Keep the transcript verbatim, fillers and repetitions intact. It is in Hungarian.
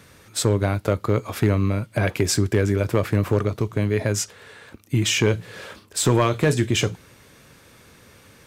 szolgáltak a film elkészültéhez, illetve a film forgatókönyvéhez is. Szóval kezdjük is a